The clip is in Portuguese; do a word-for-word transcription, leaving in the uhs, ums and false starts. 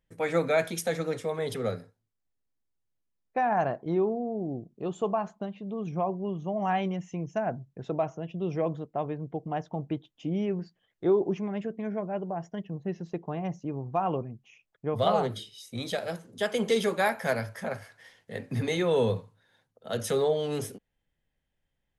Pra jogar, o que que você tá jogando ultimamente, brother? Cara, eu eu sou bastante dos jogos online, assim, sabe? Eu sou bastante dos jogos talvez um pouco mais competitivos. Eu ultimamente eu tenho jogado bastante, não sei se você conhece, o Valorant. Já ouviu Valorant, falar? sim, já, já tentei jogar, cara. Cara, é meio. Adicionou uns.